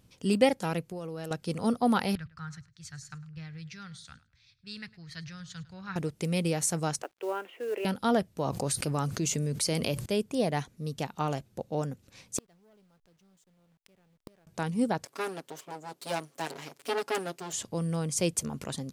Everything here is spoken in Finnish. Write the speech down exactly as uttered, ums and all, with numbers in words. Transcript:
Libertaaripuolueellakin on oma ehdokkaansa kisassa Gary Johnson. Viime kuussa Johnson kohahdutti mediassa vastattuaan Syyrian Aleppoa koskevaan kysymykseen, ettei tiedä, mikä Aleppo on. Siitä huolimatta Johnson on kerännyt verrattain hyvät kannatusluvut ja tällä hetkellä kannatus on noin seitsemän prosenttia.